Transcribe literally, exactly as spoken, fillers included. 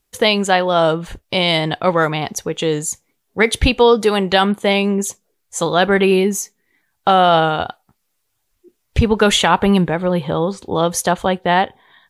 things I love in a romance, which is rich people doing dumb things, celebrities, uh, people go shopping in Beverly Hills, love stuff like that.